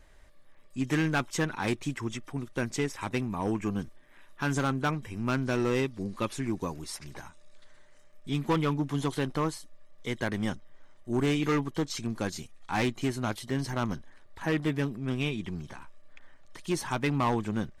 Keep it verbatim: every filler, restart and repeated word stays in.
이들을 납치한 아이티 조직폭력단체 사백 마오조는 한 사람당 백만 달러의 몸값을 요구하고 있습니다. 인권연구분석센터에 따르면 올해 일월부터 지금까지 아이티에서 납치된 사람은 팔백 명에 이릅니다. 특히 사백 마오조는